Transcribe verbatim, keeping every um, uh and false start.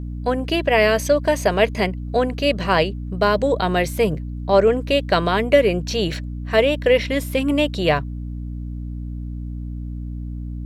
उनके प्रयासों का समर्थन उनके भाई बाबू अमर सिंह और उनके कमांडर इन चीफ़ हरे कृष्ण सिंह ने किया।